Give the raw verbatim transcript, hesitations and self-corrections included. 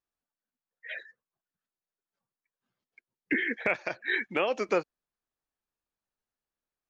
Non, tout à